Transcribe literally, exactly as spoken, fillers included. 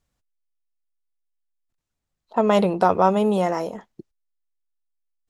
ทำไมถึงตอบว่าไม่มีอะไรอ่ะ